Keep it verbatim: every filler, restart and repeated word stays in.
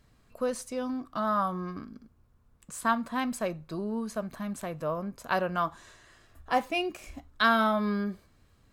question. Um, sometimes I do, sometimes I don't. I don't know. I think um,